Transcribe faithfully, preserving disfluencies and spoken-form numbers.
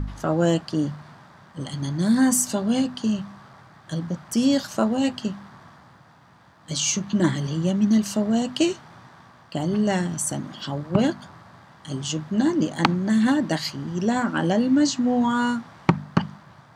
فواكه، الأناناس فواكه، البطيخ فواكه. الجبنة هل هي من الفواكه؟ كلا، سنحوق الجبنة لأنها دخيلة على المجموعة.